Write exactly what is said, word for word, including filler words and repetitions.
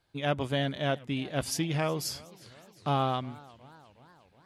Abilvan at the F C House. Um,